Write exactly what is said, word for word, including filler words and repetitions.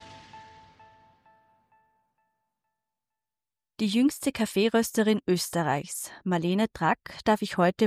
Die jüngste Kaffeerösterin Österreichs, Marlene Track, darf ich heute